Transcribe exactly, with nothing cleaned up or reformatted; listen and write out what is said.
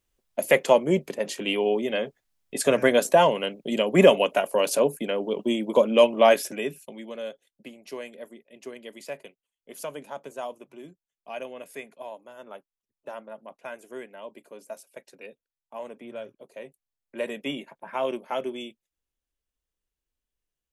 affect our mood potentially, or, you know, it's going to bring us down. And, you know, we don't want that for ourselves. You know, we, we've got long lives to live, and we want to be enjoying every, enjoying every second. If something happens out of the blue, I don't want to think, oh man, like, damn, my plans are ruined now because that's affected it. I want to be like, okay, let it be. How do, how do we,